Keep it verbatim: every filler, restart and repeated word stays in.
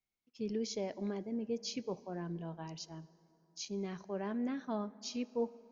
کیلوشه اومده میگه چی بخورم لاغر شم. چی نخورم نه ها، چی بخورم